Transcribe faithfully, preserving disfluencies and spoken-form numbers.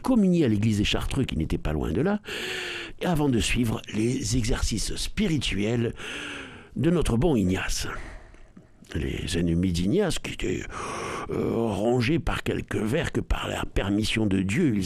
communier à l'église des Chartreux, qui n'était pas loin de là, avant de suivre les exercices spirituels de notre bon Ignace. Les ennemis d'Ignace, qui étaient euh, rongés par quelques vers que par la permission de Dieu, ils